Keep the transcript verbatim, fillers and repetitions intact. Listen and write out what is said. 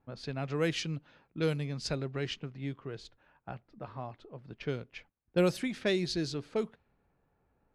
That's in adoration, learning and celebration of the Eucharist at the heart of the Church. There are three phases of folk